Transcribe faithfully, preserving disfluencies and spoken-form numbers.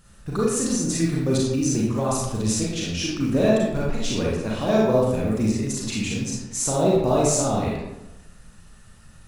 The good citizens who can most easily grasp the distinction should be there to perpetuate the higher welfare of these institutions side by side.